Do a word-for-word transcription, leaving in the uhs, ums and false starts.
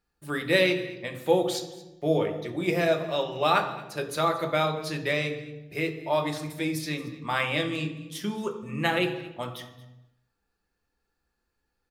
every day. And folks, boy, do we have a lot to talk about today. Pitt obviously facing Miami tonight on